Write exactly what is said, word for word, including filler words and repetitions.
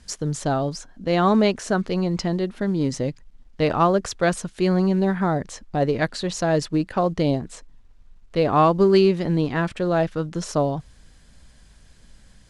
themselves. They all make something intended for music. They all express a feeling in their hearts by the exercise we call dance. They all believe in the afterlife of the soul.